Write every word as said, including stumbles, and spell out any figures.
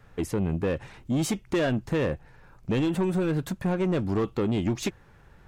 있었는데 이십 대한테 내년 총선에서 투표하겠냐 물었더니 육십